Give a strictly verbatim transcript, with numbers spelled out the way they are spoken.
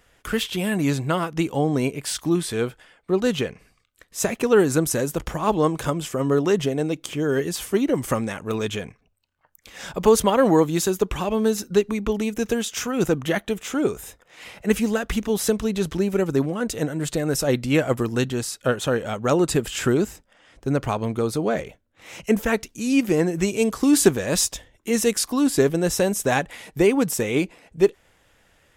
Christianity is not the only exclusive religion. Secularism says the problem comes from religion and the cure is freedom from that religion. A postmodern worldview says the problem is that we believe that there's truth, objective truth. And if you let people simply just believe whatever they want and understand this idea of religious, or sorry, uh, relative truth, then the problem goes away. In fact, even the inclusivist is exclusive in the sense that they would say that